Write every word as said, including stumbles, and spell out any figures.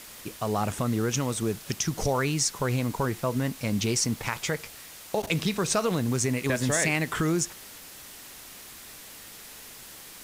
a lot of fun. The original was with the two Coreys, Corey Haim and Corey Feldman, and Jason Patric. Oh, and Kiefer Sutherland was in it. It That's was in right. Santa Cruz.